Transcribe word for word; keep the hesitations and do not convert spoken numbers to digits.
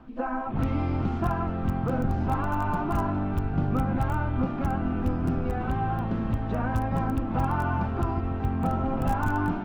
Tak bisa bersama menaklukkan dunia. Jangan takut melangkah.